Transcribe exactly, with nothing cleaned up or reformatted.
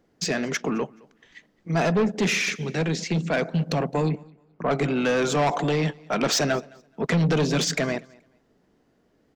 يعني مش كلهم. ما قابلتش مدرس ينفع يكون تربوي، راجل ذو عقلية على في ثانوي، وكان مدرس درس كمان.